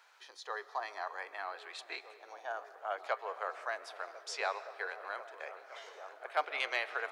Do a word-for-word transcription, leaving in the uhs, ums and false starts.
Story playing out right now as we speak, and we have a couple of our friends from Seattle here in the room today. A company you may have heard of